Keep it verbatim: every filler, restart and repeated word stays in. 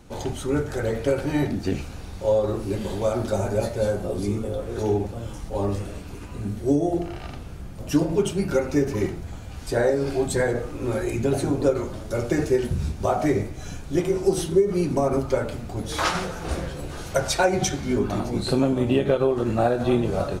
खूबसूरत कैरेक्टर हैं जी, और भगवान कहा जाता है बनी तो, और वो जो कुछ भी करते थे, चाहे वो चाहे इधर से उधर करते थे बातें, लेकिन उसमें भी मानवता की कुछ अच्छाई छुपी होती थी। उस समय मीडिया का रोल नारद जी निभाते थे।